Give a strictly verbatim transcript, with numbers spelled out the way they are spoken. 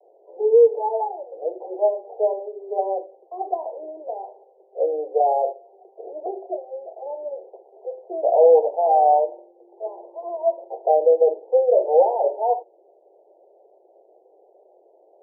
And in the tree of life, how